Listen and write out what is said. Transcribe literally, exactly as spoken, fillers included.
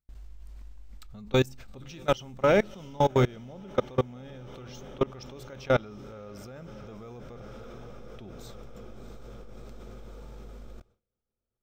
То есть подключить к нашему проекту новый модуль, который мы только что скачали, Zend Developer Tools.